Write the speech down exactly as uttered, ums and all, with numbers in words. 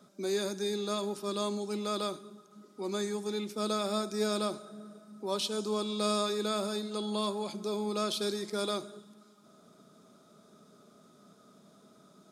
من يهده الله فلا مضل له ومن يضلل فلا هادي له، وأشهد أن لا إله إلا الله وحده لا شريك له